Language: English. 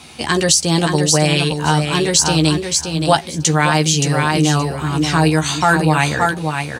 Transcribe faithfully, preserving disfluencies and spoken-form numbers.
understandable, understandable way, way of understanding, of understanding what drives you, drives you, know, um, how you're hardwired. Hardwired.